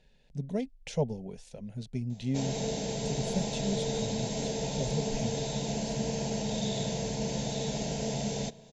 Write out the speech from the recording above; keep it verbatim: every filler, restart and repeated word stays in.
The great trouble with them has been due to the fatuous conduct of the painters.